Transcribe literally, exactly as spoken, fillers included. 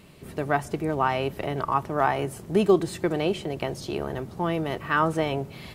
for the rest of your life and authorize legal discrimination against you in employment, housing,